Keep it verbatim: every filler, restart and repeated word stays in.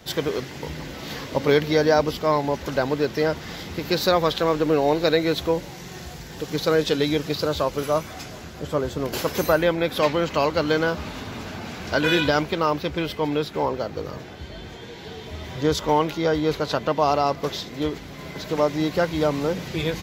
इसका ऑपरेट किया जाए। अब उसका हम आपको डेमो देते हैं कि किस तरह फर्स्ट टाइम आप जब ऑन करेंगे इसको तो किस तरह ये चलेगी और किस तरह सॉफ्टवेयर का इंस्टॉलेशन होगा। सबसे पहले हमने एक सॉफ्टवेयर इंस्टॉल कर लेना है एल ई डी लैम्प के नाम से, फिर उसको हमने इसको ऑन कर देना। ये इसको ऑन किया, ये इसका सेटअप आ रहा है आपको। ये उसके बाद ये क्या किया हमने